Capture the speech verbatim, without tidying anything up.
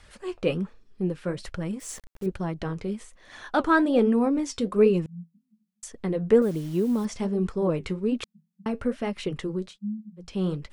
"Reflecting, in the first place," replied Dantes, "upon the enormous degree of and ability you must have employed to reach the high perfection to which you have attained.